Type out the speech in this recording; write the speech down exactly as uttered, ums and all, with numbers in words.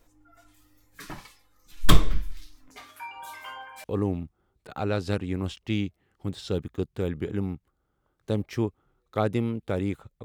علوم تہٕ الازہر یونیورسٹی ہُنٛد سٲبقہٕ طٲلبہِ علم تٔمۍ چھُ قٲدم تاریخ